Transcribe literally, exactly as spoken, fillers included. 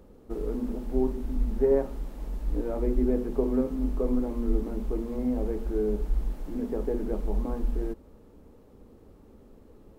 Un propos divers, euh, avec des bêtes comme l'homme, comme l'homme le mentionné, avec euh, une certaine performance.